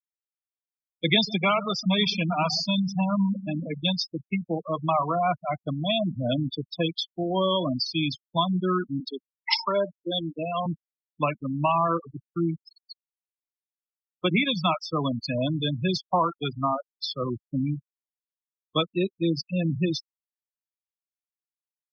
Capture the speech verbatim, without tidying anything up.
Against a godless nation I send him, and against the people of my wrath I command him to take spoil and seize plunder, and to tread them down like the mire of the priests. But he does not so intend, and his heart does not so think, but it is in his